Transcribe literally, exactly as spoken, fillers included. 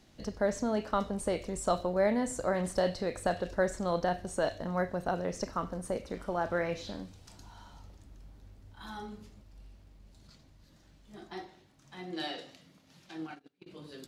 To personally compensate through self-awareness, or instead to accept a personal deficit and work with others to compensate through collaboration? Um, you know, I, I'm the I'm one of the people who's